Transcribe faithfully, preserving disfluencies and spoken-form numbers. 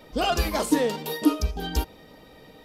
Eu digo assim.